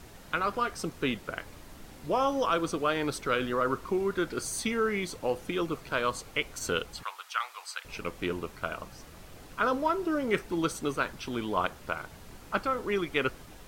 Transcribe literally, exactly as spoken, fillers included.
and I'd like some feedback. While I was away in Australia, I recorded a series of Field of Chaos excerpts from the jungle section of Field of Chaos, and I'm wondering if the listeners actually liked that. I don't really get a